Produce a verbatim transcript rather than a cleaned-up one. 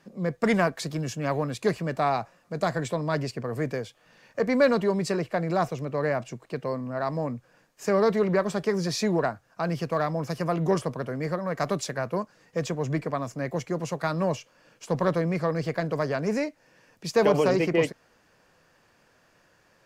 με πριν να ξεκινήσουν οι αγώνες και όχι μετά, μετά Χριστών μάγκες και προφήτες. Επιμένω ότι ο Μίτσελ έχει κάνει λάθος με τον Ρέαπτσουκ και τον Ραμόν. Θεωρώ ότι ο Ολυμπιακός θα κέρδιζε σίγουρα αν είχε τον Ραμόν, θα είχε βάλει γκολ στο πρώτο ημίχρονο, εκατό τοις εκατό, έτσι όπως μπήκε ο Παναθηναϊκός και όπως ο Κανός στο πρώτο ημίχρονο είχε κάνει το Βαγιανίδη. Πιστεύω ότι θα είχε υποστηρίξει.